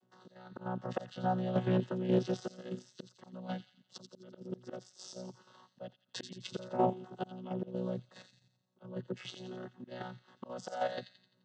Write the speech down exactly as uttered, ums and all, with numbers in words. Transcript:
Yeah, non-perfection on the other hand for me is just it's just kind of like something that doesn't exist. So, but to each their own. Um, I really like I like what you're saying there. Yeah, Melissa. I,